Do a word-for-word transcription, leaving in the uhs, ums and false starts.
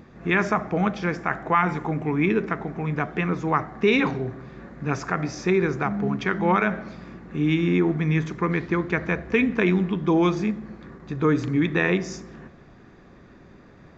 E essa ponte já está quase concluída, está concluindo apenas o aterro das cabeceiras da ponte agora, e o ministro prometeu que até trinta e um de doze de dois mil e dez